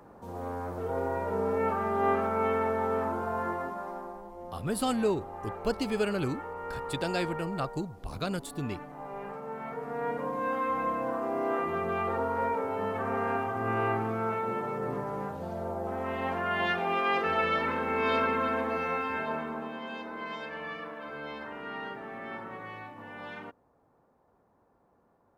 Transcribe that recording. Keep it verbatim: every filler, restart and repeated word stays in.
అమెజాన్లో ఉత్పత్తి వివరణలు ఖచ్చితంగా ఇవ్వడం నాకు బాగా నచ్చుతుంది.